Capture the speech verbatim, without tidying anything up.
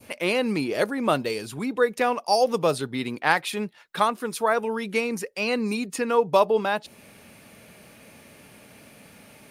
and me every Monday as we break down all the buzzer-beating action, conference rivalry games, and need-to-know bubble match.